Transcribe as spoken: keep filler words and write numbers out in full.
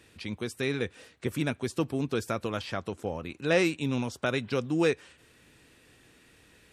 cinque Stelle, che fino a questo punto è stato lasciato fuori. Lei in uno spareggio a due